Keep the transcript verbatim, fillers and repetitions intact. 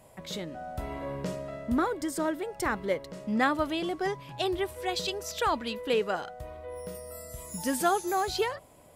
action. Mouth dissolving tablet, now available in refreshing strawberry flavor. Dissolve nausea?